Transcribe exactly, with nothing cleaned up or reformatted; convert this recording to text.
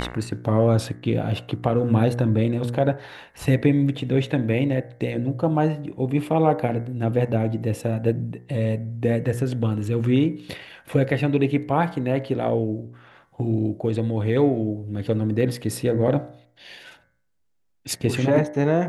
Esse principal, essa que acho que parou mais também, né? Os caras, C P M vinte e dois também, né? Tem- eu nunca mais ouvi falar, cara, na verdade, dessa, de- de- é, de- dessas bandas. Eu vi, foi a questão do Linkin Park, né? Que lá o, o Coisa morreu, o- como é que é o nome dele? Esqueci agora. O Esqueci o nome. Chester, né?